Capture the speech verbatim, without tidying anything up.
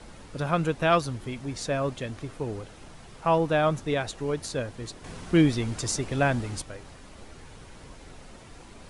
At a hundred thousand feet we sailed gently forward, hull down to the asteroid's surface, cruising to seek a landing space.